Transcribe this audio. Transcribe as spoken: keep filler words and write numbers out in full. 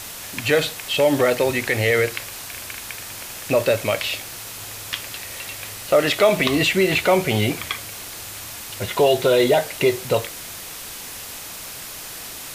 Just some rattle, you can hear it, not that much. So this company, the Swedish company, it's called uh, Jackkit dot